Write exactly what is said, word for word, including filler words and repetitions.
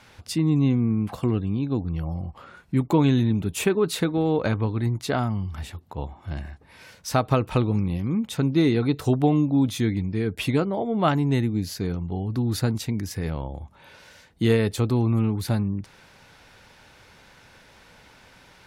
찐이님 컬러링이 이거군요. 육공일이 님도 최고 최고 에버그린 짱 하셨고, 네. 사팔팔공 님, 천디 여기 도봉구 지역인데요. 비가 너무 많이 내리고 있어요. 모두 우산 챙기세요. 예, 저도 오늘 우산